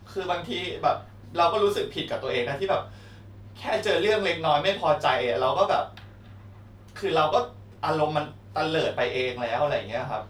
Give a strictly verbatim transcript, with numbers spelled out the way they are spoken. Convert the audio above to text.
คือบางทีแบบเราก็รู้สึกผิดกับตัวเองนะที่แบบแค่เจอเรื่องเล็กน้อยไม่พอใจเราก็แบบคือเราก็อารมณ์มันตะเลิดไปเองแล้วอะไรอย่างเงี้ยครับ